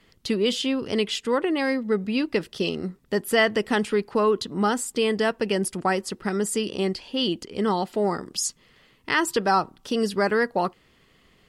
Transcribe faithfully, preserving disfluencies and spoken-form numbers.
to issue an extraordinary rebuke of King that said the country, quote, must stand up against white supremacy and hate in all forms. Asked about King's rhetoric while